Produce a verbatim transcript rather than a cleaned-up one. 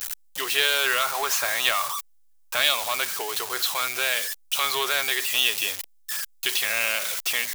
有些人还会散养，散养的话，那狗就会穿在穿梭在那个田野间，就挺让挺